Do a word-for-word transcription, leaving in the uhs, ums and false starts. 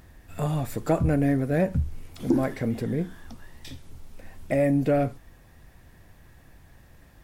Oh, I've forgotten the name of that. It might come to me. And uh,